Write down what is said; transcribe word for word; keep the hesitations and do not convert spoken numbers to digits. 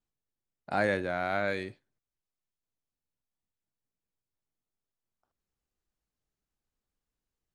Ay, ay, ay.